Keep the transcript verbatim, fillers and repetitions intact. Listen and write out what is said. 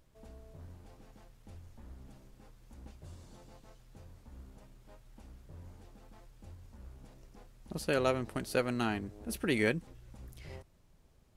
I'll say eleven point seven nine. That's pretty good.